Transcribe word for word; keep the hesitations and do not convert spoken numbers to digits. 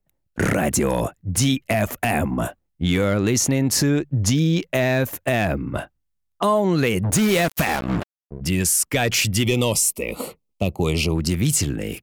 Radio ди эф эм. You're listening to ди эф эм. Only ди эф эм. Дискач девяностых. Такой же удивительный,